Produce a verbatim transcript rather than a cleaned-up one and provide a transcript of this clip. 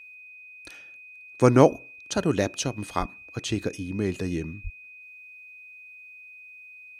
Hvornår tager du laptoppen frem og tjekker e-mail derhjemme?